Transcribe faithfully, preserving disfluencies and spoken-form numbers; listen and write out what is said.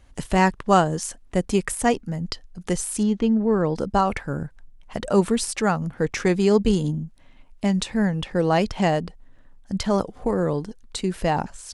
The fact was that the excitement of the seething world about her had overstrung her trivial being and turned her light head until it whirled too fast.